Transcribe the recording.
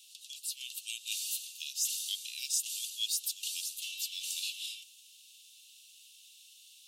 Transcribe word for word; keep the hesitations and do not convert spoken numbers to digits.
Kurzwellfreunde, aufgepasst, am ersten August zweitausendfünfundzwanzig.